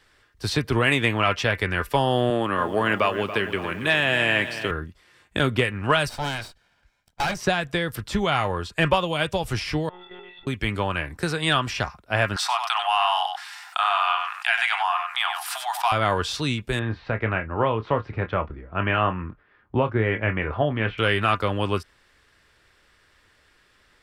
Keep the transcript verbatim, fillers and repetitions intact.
to sit through anything without checking their phone or worrying about what they're doing next or, you know, getting restless. I sat there for two hours. And by the way, I thought for sure sleeping going in because, you know, I'm shot. I haven't slept in a while. Um, I think I'm on, you know, four or five hours sleep. And second night in a row, it starts to catch up with you. I mean, I'm luckily I made it home yesterday. Knock on wood. Let's